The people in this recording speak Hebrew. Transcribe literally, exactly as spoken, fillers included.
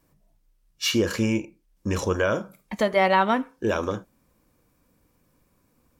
שהיא הכי נכונה. אתה יודע למה? למה?